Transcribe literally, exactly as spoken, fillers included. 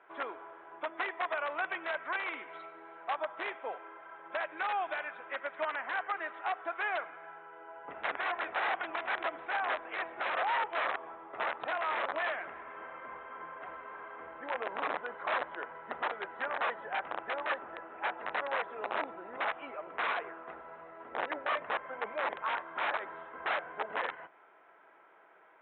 to the people that are living their dreams, of a people that know that it's, if it's going to happen, it's up to them. And they're resolving within themselves, it's not over until I win. You want to lose in culture. You put in the generation after generation after generation of losing. You're like, E, I'm tired. When you wake up in the morning, I, I expect to win.